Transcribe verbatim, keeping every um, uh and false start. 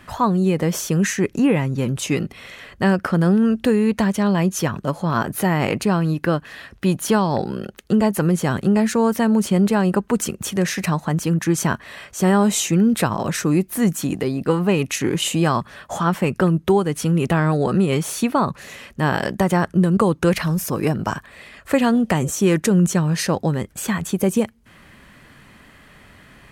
矿业的形势依然严峻。那可能对于大家来讲的话，在这样一个比较应该怎么讲，应该说在目前这样一个不景气的市场环境之下，想要寻找属于自己的一个位置，需要花费更多的精力。当然我们也希望那大家能够得偿所愿吧。非常感谢郑教授，我们下期再见。